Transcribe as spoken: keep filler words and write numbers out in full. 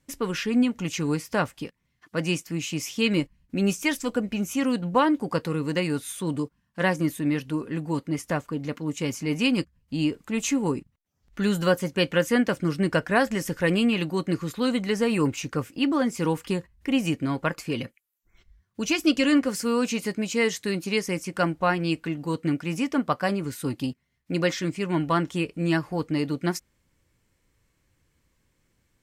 с повышением ключевой ставки. По действующей схеме министерство компенсирует банку, который выдает суду, разницу между льготной ставкой для получателя денег и ключевой. Плюс двадцать пять процентов нужны как раз для сохранения льготных условий для заемщиков и балансировки кредитного портфеля. Участники рынка, в свою очередь, отмечают, что интерес ай ти-компаний к льготным кредитам пока невысокий. Небольшим фирмам банки неохотно идут навстречу.